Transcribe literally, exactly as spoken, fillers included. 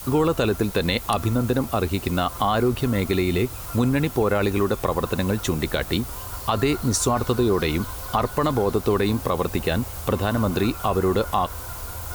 ആഗോളതലത്തിൽ തന്നെ അഭിനന്ദനം അർഹിക്കുന്ന ആരോഗ്യമേഖലയിലെ മുന്നണി പോരാളികളുടെ പ്രവർത്തനങ്ങൾ ചൂണ്ടിക്കാട്ടി അതേ നിസ്വാർത്ഥതയോടെയും അർപ്പണബോധത്തോടെയും പ്രവർത്തിക്കാൻ പ്രധാനമന്ത്രി അവരോട് ആ